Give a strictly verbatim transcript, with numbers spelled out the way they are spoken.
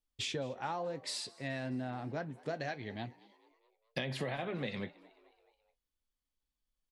show, Alex, and uh, I'm glad glad to have you here, man. Thanks for having me.